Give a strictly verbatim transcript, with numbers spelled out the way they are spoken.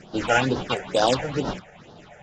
Designed to store thousands of